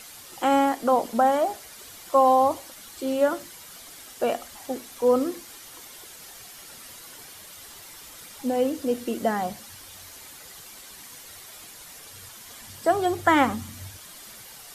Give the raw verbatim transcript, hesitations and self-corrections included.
A độ B cô chia vẹo hụt cuốn lấy lấy bị đài chống những tàng